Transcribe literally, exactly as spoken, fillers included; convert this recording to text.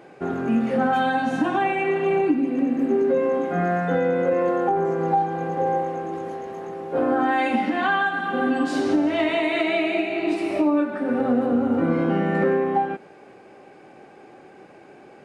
Because I knew you, I haven't changed for good.